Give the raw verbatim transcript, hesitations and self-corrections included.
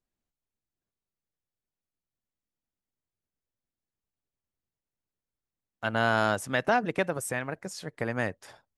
انا سمعتها قبل كده بس يعني مركزتش في الكلمات.